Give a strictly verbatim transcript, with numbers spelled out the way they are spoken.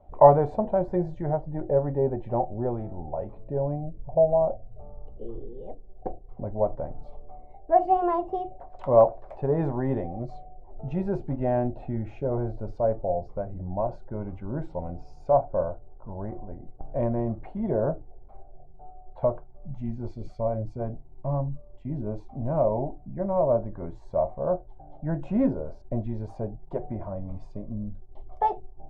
Are there sometimes things that you have to do every day that you don't really like doing a whole lot? Yep. Like what things? Brushing my teeth. Well, today's readings, Jesus began to show his disciples that he must go to Jerusalem and suffer greatly. And then Peter took Jesus aside and said, um, Jesus, no, you're not allowed to go suffer. You're Jesus. And Jesus said, get behind me, Satan. But